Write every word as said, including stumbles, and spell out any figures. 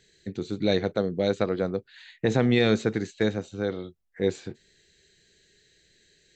Entonces la hija también va desarrollando ese miedo, esa tristeza, ese ser, es